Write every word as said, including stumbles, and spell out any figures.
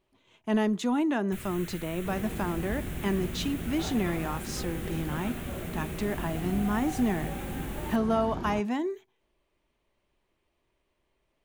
And I'm joined on the phone today by the founder and the Chief Visionary Officer of B and I, Doctor Ivan Misner. Hello, Ivan.